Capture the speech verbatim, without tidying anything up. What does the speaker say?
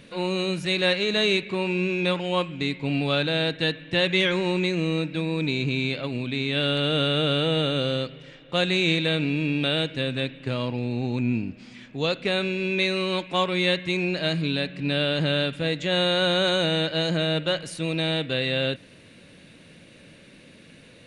أنزل إليكم من ربكم ولا تتبعوا من دونه أولياء قليلا ما تذكرون وكم من قرية أهلكناها فجاءها بأسنا بياتا